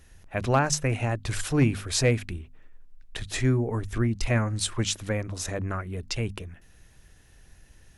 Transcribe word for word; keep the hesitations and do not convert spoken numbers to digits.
At last they had to flee for safety, to two or three towns which the Vandals had not yet taken.